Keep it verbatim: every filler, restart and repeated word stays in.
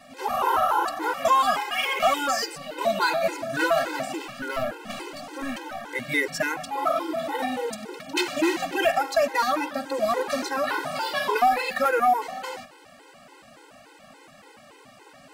Oh, oh, it's, oh my, it's blood. This is blood. And here it's out. You need to put it upside down and let the water comes out. No, you cut it off.